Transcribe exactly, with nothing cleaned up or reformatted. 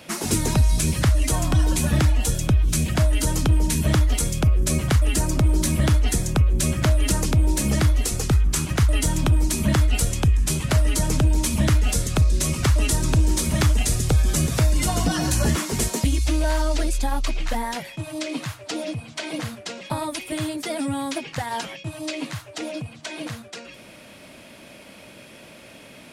All the things they're wrong about.